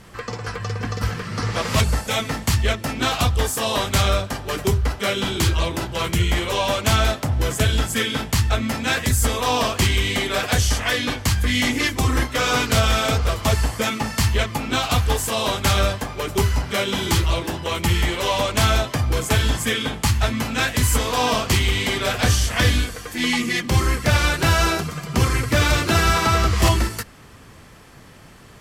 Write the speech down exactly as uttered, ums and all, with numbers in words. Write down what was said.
تقدم يا ابن أقصانا ودك الأرض نيرانا وزلزل أمن إسرائيل أشعل فيه بركانا. تقدم يا ابن أقصانا ودك الأرض نيرانا وزلزل أمن إسرائيل أشعل فيه بركانا.